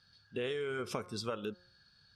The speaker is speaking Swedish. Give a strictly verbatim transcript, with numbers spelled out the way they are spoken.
Det är ju faktiskt väldigt